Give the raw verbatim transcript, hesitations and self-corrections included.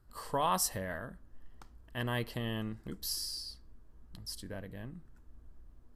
crosshair, and I can, oops, let's do that again.